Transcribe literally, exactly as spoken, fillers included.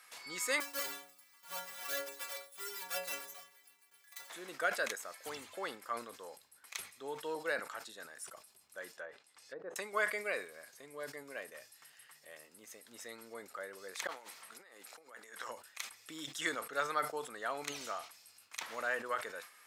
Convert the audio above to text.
にせん普通にガチャでさコインコイン買うのと同等ぐらいの価値じゃないですか。だいたいだいたいせんごひゃくえんぐらいでねせんごひゃくえんぐらいで、えー、にせんごえん買えるわけで、しかもね今回で言うと ピーキュー のプラズマコートのヤオミンがもらえるわけだ